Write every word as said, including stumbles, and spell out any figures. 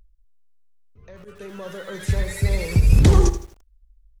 Everything Mother Earth says.